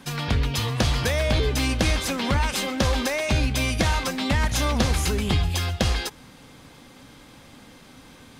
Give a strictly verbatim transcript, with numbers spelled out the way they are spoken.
Maybe it's irrational, maybe I'm a natural freak.